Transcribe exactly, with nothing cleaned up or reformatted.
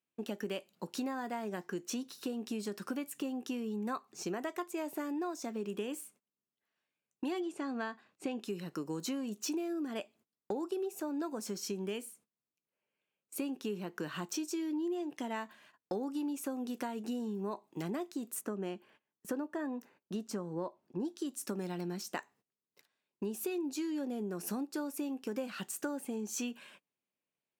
客で沖縄大学地域研究所特別研究員の島田克也さんのおしゃべりです。宮城さんはせんきゅうひゃくごじゅういちねん生まれ、大宜味村のご出身です。せんきゅうひゃくはちじゅうにねんから大宜味村議会議員をななき務め、その間議長をにき務められました。にせんじゅうよねんの村長選挙で初当選し、